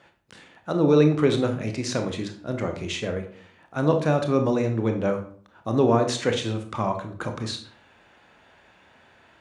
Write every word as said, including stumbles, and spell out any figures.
And the willing prisoner ate his sandwiches and drank his sherry, and looked out of a mullioned window on the wide stretches of park and coppice.